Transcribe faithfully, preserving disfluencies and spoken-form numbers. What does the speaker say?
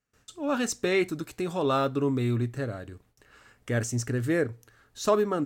ou a respeito do que tem rolado no meio literário. Quer se inscrever? Só me mandar